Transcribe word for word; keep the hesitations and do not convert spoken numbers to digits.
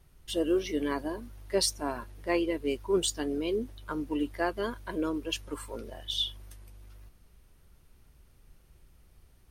Erosionada que està gairebé constantment embolicada en ombres profundes.